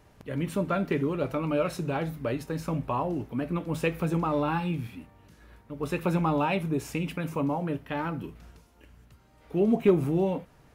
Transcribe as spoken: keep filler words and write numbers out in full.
E a Midson tá no interior, ela tá na maior cidade do país, tá em São Paulo. Como é que não consegue fazer uma live? Não consegue fazer uma live decente para informar o mercado? Como que eu vou